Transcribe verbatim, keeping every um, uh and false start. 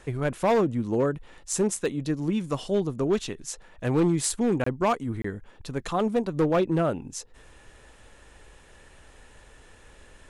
who had followed you, Lord, since that you did leave the hold of the witches, and when you swooned I brought you here, to the convent of the White Nuns.